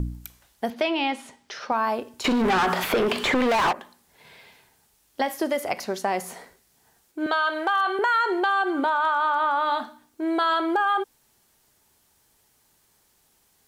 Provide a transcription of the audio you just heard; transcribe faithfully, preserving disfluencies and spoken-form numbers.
The thing is, try to not think too loud. Let's do this exercise. Ma, ma, ma, ma, ma, ma, ma.